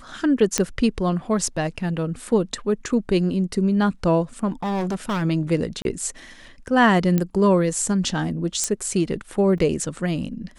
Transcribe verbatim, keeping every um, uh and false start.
hundreds of people on horseback and on foot were trooping into Minato from all the farming villages, glad in the glorious sunshine which succeeded four days of rain.